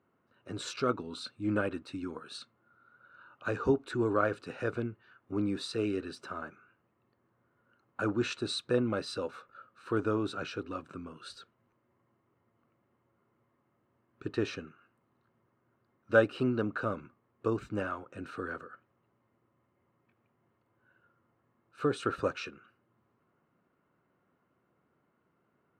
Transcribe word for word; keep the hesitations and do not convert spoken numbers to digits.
and struggles united to yours. I hope to arrive to heaven when you say it is time. I wish to spend myself for those I should love the most. Petition. Thy kingdom come, both now and forever. First reflection.